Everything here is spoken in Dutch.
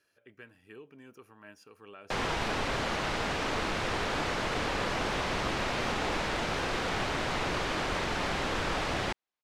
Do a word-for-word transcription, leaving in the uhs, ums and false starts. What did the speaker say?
Ik ben heel benieuwd of er mensen over luisteren.